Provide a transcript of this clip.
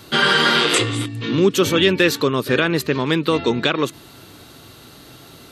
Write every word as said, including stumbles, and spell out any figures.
Muchos oyentes conocerán este momento con Carlos